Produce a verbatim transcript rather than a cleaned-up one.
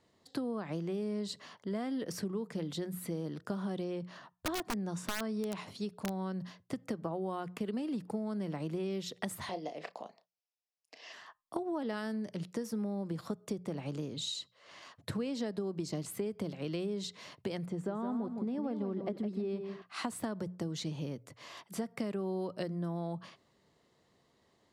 علاج للسلوك الجنسي القهري. بعض النصايح فيكن تتبعوها كرمال يكون العلاج أسهل لإلكن. أولاً التزموا بخطة العلاج، تواجدوا بجلسات العلاج بانتظام وتناولوا الأدوية حسب التوجيهات. تذكروا أنه